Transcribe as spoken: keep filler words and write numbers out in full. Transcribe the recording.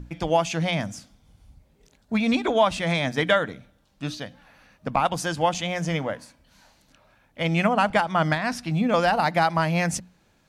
to wash your hands. Well, you need to wash your hands. They're dirty. Just saying. The Bible says wash your hands anyways. And you know what? I've got my mask, and you know that. I got my hands.